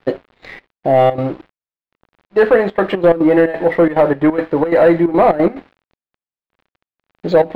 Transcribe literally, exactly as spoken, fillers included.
Um, different instructions on the internet will show you how to do it. The way I do mine is I'll